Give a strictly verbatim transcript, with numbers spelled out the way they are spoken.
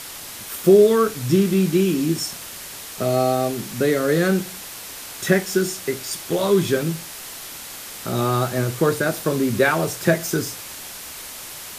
four D V Ds. Um, they are in Texas Explosion. Uh, and of course, that's from the Dallas, Texas